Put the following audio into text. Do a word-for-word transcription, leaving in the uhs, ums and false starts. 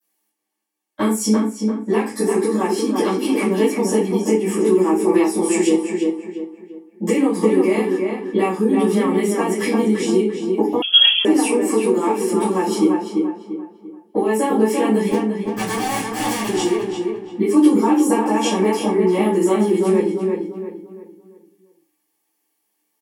Ainsi, l'acte photographique implique une responsabilité du photographe envers son sujet. Dès l'entre-deux-guerres, la rue devient un espace privilégié pour consultation photographe photographiée. Au hasard de flânerie, les photographes s'attachent à mettre en lumière des individualités.